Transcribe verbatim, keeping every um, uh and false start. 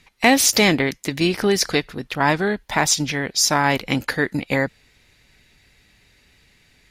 As standard, the vehicle is equipped with driver, passenger, side and curtain airbags.